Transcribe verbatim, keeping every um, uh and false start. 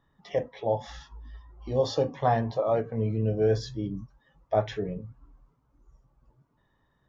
Teplov. He also planned to open a university in Buturin.